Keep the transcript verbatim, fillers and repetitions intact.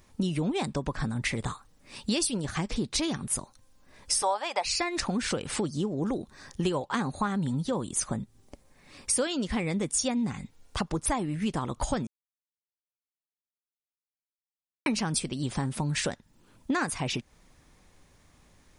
你永远都不可能知道。也许你还可以这样走，所谓的山重水复疑无路，柳暗花明又一村。所以你看，人的艰难它不在于遇到了困，看上去的一帆风顺，那才是